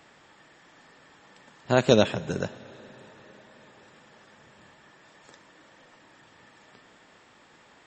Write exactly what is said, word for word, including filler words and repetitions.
هكذا حدده.